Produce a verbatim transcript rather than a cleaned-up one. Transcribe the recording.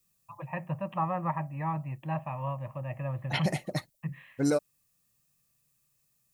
أول حتة تطلع بقى الواحد يقعد يتلسع وهو بياخدها كده وتبقى اللي